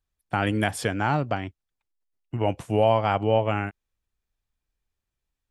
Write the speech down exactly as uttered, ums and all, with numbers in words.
dans la Ligue nationale, ben, ils vont pouvoir avoir un,